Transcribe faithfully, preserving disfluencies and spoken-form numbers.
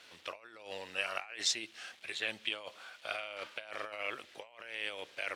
controllo, un'analisi per esempio eh, per il cuore o per